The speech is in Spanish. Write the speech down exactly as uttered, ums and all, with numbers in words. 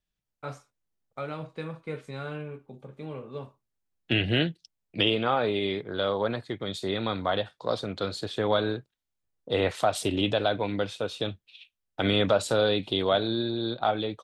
has- hablamos temas que al final compartimos los dos. Ujú. Y no, y lo bueno es que coincidimos en varias cosas, entonces eso igual eh, facilita la conversación. A mí me pasó de que igual hablé